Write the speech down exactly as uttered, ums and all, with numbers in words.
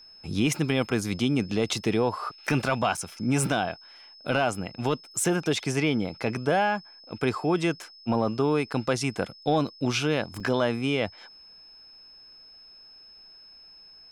Есть, например, произведения для четырех контрабасов, не знаю, разные. Вот с этой точки зрения, когда приходит молодой композитор, он уже в голове